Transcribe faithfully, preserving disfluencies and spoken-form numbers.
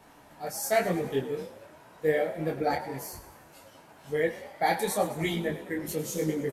I sat on the table there in the blackness, with patches of green and crimson swimming